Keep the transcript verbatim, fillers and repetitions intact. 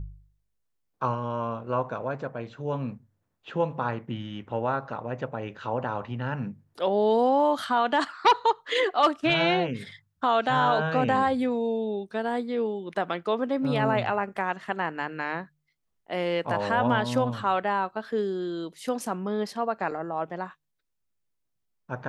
เออเรากะว่าจะไปช่วงช่วงปลายปีเพราะว่ากะว่าจะไปเขาน์ดาวน์ที่นั่นโอ้เขาดาวโอเคใช่เขาดาใช่วก็ได้อยู่ก็ได้อยู่แต่มันก็ไม่ได้เอมีอะไรอลัองการขนาดนั้นนะเอออ๋อแต่ถ้ามาช่วงเขาดาวก็คือช่วงซัมเมอร์ชอบอากาศร้อนๆไหมล่ะ